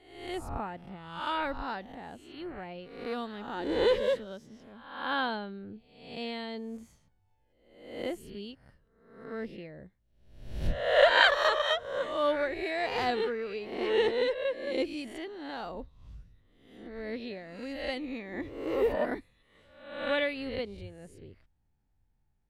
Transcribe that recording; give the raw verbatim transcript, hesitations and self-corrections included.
This podcast, our podcast, you right, the only podcast you listen to. Um, and this week we're here. Well, we're here every week. If you didn't know, we're here. We've been here before. What are you binging this week?